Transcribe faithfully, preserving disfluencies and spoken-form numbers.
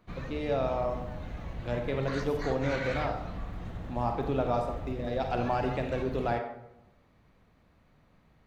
कि घर के मतलब जो कोने होते हैं ना, वहाँ पे तू लगा सकती है, या अलमारी के अंदर भी तो लाइट